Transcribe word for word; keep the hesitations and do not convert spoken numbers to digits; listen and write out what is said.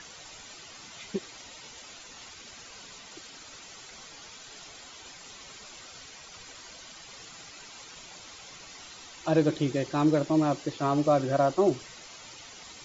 अरे तो ठीक है, काम करता हूँ मैं, आपके शाम को आज घर आता हूँ,